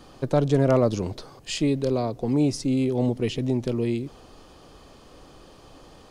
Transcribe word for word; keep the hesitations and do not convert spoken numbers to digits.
Secretar general adjunct și de la comisii, omul președintelui.